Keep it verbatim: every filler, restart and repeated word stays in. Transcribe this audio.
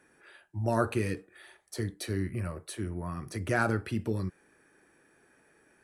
market to to, you know, to, um, to gather people and